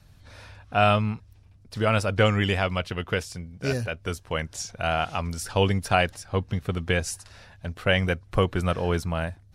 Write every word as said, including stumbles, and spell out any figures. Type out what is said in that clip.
Um, to be honest, I don't really have much of a question at, yeah. at this point. Uh, I'm just holding tight, hoping for the best, and praying that Pope is not always my